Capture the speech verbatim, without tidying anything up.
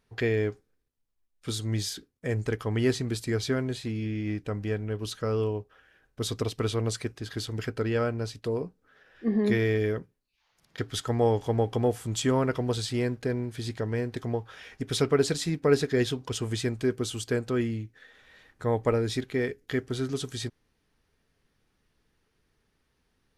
que pues mis, entre comillas, investigaciones y también he buscado pues otras personas que, te- que son vegetarianas y todo, Ujú. que, que pues cómo, cómo, cómo funciona, cómo se sienten físicamente, cómo, y pues al parecer sí parece que hay su- pues, suficiente pues sustento y como para decir que, que pues es lo suficiente